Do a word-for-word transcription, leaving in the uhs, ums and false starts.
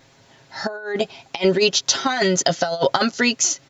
heard, and reached tons of fellow Umphreaks